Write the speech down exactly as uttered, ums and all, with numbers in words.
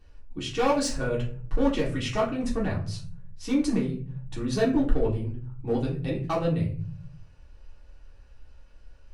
which Jarvis heard poor Geoffrey struggling to pronounce, seemed to me to resemble Pauline more than any other name.